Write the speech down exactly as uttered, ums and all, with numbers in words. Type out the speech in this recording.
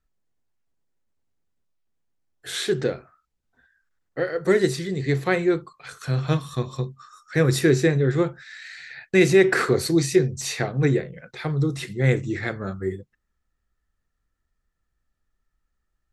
是的，而而且其实你可以发现一个很很很很很有趣的现象，就是说那些可塑性强的演员，他们都挺愿意离开漫威的。